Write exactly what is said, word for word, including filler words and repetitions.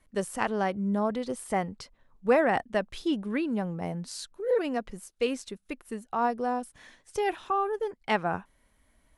The satellite nodded assent, whereat the pea-green young man, screwing up his face to fix his eyeglass, stared harder than ever.